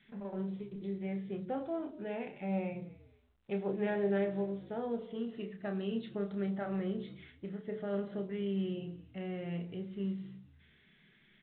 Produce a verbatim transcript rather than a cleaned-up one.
vamos dizer assim, tanto, né, é, evo- na na evolução, assim, fisicamente quanto mentalmente, e você falando sobre é, esses